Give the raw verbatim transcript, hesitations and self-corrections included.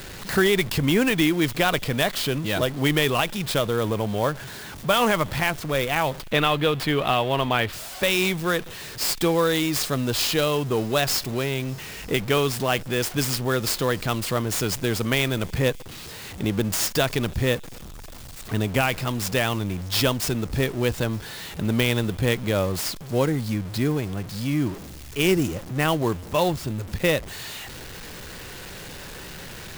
created community. We've got a connection. Yeah. Like, we may like each other a little more, but I don't have a pathway out. And I'll go to uh, one of my favorite stories from the show, The West Wing. It goes like this. This is where the story comes from. It says there's a man in a pit, and he'd been stuck in a pit, and a guy comes down, and he jumps in the pit with him, and the man in the pit goes, "What are you doing? Like, you idiot. Now we're both in the pit."